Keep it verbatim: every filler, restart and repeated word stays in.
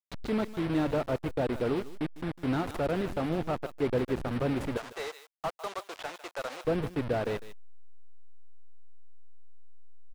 ಪಶ್ಚಿಮ ಕೀನ್ಯಾದ ಅಧಿಕಾರಿಗಳು ಇತ್ತೀಚಿನ ಸರಣಿ ಸಮೂಹ ಹತ್ಯೆಗಳಿಗೆ ಸಂಬಂಧಿಸಿದಂತೆ ಹತ್ತೊಂಬತ್ತು ಶಂಕಿತರನ್ನು ಬಂಧಿಸಿದ್ದಾರೆ.